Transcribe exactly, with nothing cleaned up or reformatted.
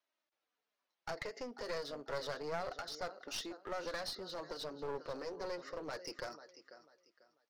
Aquest interès empresarial ha estat possible gràcies al desenvolupament de la informàtica.